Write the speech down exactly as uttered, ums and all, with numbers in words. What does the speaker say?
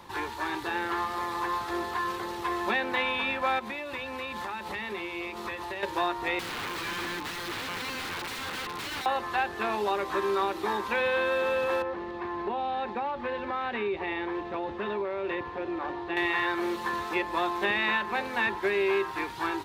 It went down. When they were building the Titanic, they said what they thought that the water could not go through. But God with his mighty hand showed to the world it could not stand. It was sad when that great ship went